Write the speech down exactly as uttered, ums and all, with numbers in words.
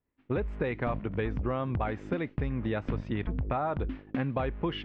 Let's take off the bass drum by selecting the associated pad and by pushing